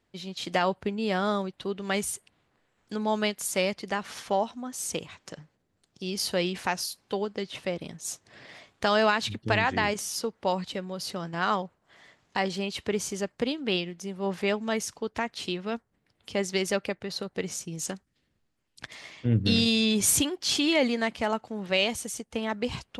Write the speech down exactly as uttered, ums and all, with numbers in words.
a gente dá opinião e tudo, mas no momento certo e da forma certa. Isso aí faz toda a diferença. Então, eu acho que para dar Entendi. esse suporte emocional, a gente precisa primeiro desenvolver uma escuta ativa, que às vezes é o que a pessoa precisa, Uhum. e sentir ali naquela conversa se tem abertura